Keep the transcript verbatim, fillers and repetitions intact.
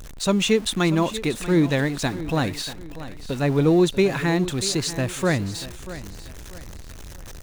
Some ships may not get through their exact place, but they will always be at hand to assist their friends.